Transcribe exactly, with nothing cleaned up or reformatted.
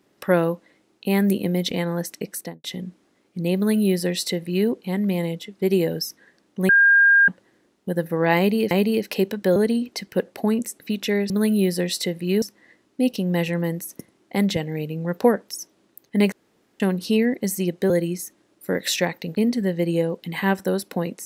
Pro, and the Image Analyst extension, enabling users to view and manage videos linked with a variety of, variety of capability to put points, features, enabling users to view, making measurements, and generating reports. An example shown here is the abilities for extracting into the video and have those points